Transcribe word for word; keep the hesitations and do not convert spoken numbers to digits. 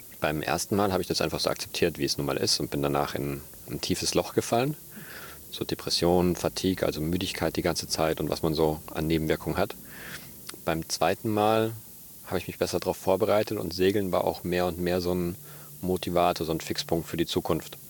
beim ersten Mal habe ich das einfach so akzeptiert, wie es nun mal ist und bin danach in ein tiefes Loch gefallen. So Depression, Fatigue, also Müdigkeit die ganze Zeit und was man so an Nebenwirkungen hat. Beim zweiten Mal habe ich mich besser darauf vorbereitet und Segeln war auch mehr und mehr so ein Motivator, so ein Fixpunkt für die Zukunft.